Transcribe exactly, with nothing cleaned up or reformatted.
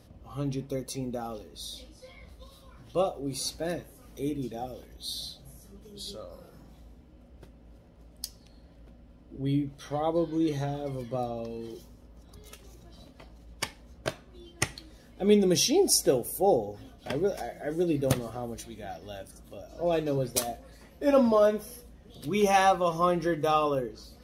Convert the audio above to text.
one hundred thirteen dollars. But we spent eighty dollars. So we probably have about, I mean, the machine's still full. I really, I really don't know how much we got left, but all I know is that in a month we have a hundred dollars.